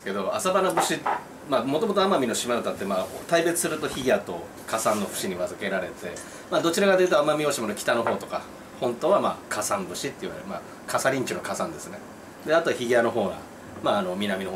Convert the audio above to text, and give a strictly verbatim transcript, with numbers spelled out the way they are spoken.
けど朝花節、まあもともと奄美の島唄って、まあ、大別すると檜屋と加山の節に分けられて、まあ、どちらかというと奄美大島の北の方とか本当はまあ加山節って言われる、まあ、笠林地の加山ですね。であとは檜屋の方が、まあ、あの南の方